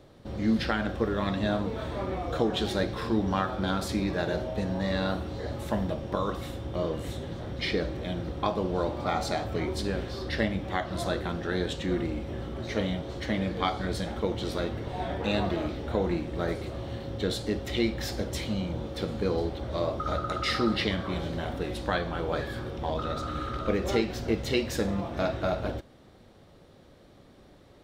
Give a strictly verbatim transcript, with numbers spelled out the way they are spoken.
You trying to put it on him. Coaches like Crew Mark Massey that have been there from the birth of Chip and other world-class athletes. Yes. Training partners like Andreas Judy, train, training partners and coaches like Andy, Cody. Like, just it takes a team to build a, a, a true champion in athletes. Probably my wife. Apologize, but it takes it takes an, a, a, a